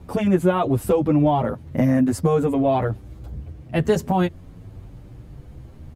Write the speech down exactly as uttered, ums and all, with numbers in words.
Clean this out with soap and water and dispose of the water. At this point,